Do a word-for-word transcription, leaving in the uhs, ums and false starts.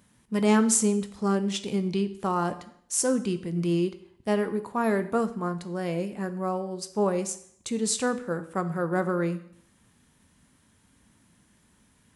Madame seemed plunged in deep thought, so deep indeed that it required both Montalais and Raoul's voice to disturb her from her reverie.